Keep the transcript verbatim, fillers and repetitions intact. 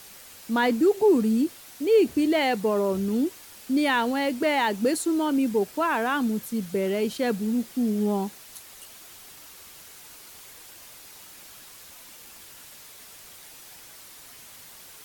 Maiduguri ní ìpínlẹ̀ Borno ni àwọn ẹgbẹ́ agbésùnmọ̀mí Boko Haram ti bẹ̀rẹ̀ iṣẹ́ burúkú wọn.